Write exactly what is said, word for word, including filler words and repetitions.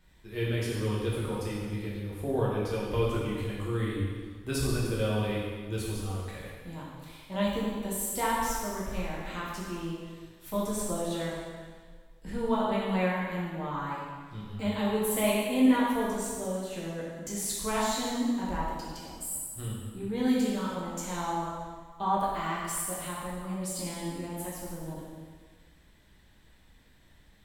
It makes it really difficult to even begin to go forward until both of you can agree this was infidelity, this was not okay. Yeah. And I think the steps for repair have to be full disclosure, who, what, when, where, and why. Mm-hmm. And I would say in that full disclosure, discretion about the details. Mm-hmm. You really do not want to tell all the acts that happened. We understand you had sex with a woman.